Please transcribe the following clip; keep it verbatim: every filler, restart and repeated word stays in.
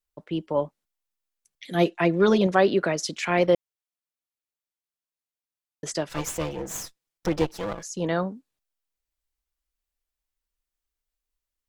people. And I, I really invite you guys to try this. The stuff I say is ridiculous, you know?